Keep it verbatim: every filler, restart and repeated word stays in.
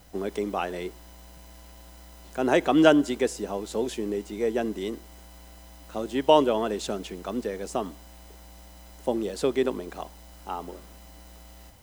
同佢敬拜你。更喺感恩節嘅時候數算你自己嘅恩典，求主幫助我哋常存感謝嘅心。奉耶穌基督名求，阿門。